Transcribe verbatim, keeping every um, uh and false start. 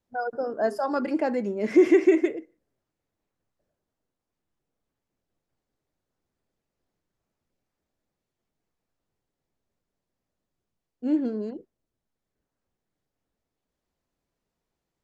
Não, eu tô- é só uma brincadeirinha. Uhum.